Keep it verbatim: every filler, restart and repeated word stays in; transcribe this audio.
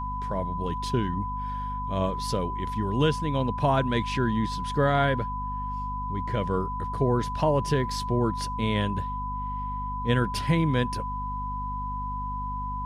probably too. Uh, so if you're listening on the pod, make sure you subscribe. We cover, of course, politics, sports, and entertainment